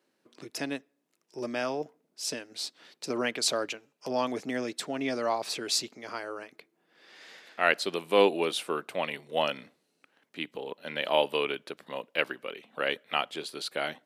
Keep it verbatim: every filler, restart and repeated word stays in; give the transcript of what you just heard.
Lieutenant Lamel Sims to the rank of sergeant, along with nearly twenty other officers seeking a higher rank. All right, so the vote was for twenty-one people, and they all voted to promote everybody, right? Not just this guy?